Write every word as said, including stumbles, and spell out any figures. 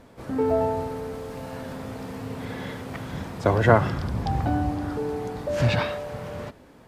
咋回事？没啥。